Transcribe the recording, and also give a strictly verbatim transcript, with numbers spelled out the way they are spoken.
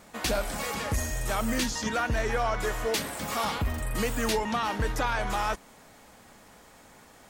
Yami shila na yo defo ha me di wo ma me time